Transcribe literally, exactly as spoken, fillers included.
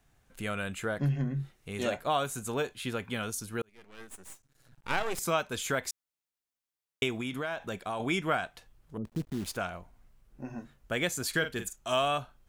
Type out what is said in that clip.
Fiona and Shrek. Mm-hmm. And he's yeah. like, oh, this is lit. She's like, you know, this is really good. What is this? I always thought the Shrek a weed rat, like a weed rat, style. Mm-hmm. But I guess the script it's a